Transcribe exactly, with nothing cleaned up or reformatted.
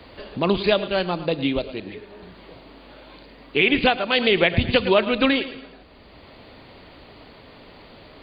මිනිස්යාමටයි මම දැන් ජීවත් වෙන්නේ. ඒ නිසා තමයි මේ වැටිච්ච ගුවන් විදුලි